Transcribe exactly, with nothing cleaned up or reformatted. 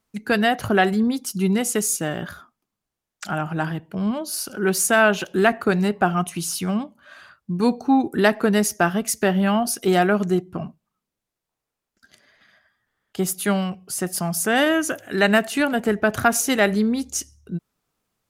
Connaître la limite du nécessaire? Alors la réponse, le sage la connaît par intuition, beaucoup la connaissent par expérience et à leurs dépens. Question sept cent seize, la nature n'a-t-elle pas tracé la limite